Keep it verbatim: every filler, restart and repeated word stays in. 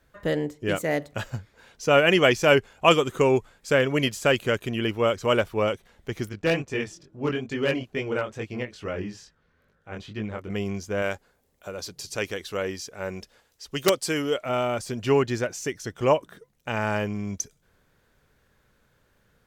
happened, yeah. He said. So anyway, so I got the call saying, we need to take her, can you leave work? So I left work because the dentist wouldn't do anything without taking x-rays, and she didn't have the means there uh, that's to take x-rays. And so we got to uh, St George's at six o'clock, and